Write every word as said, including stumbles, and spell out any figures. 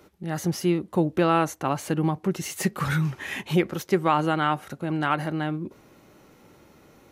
Já jsem si ji koupila, stála sedm a půl tisíce korun. Je prostě vázaná v takovém nádherném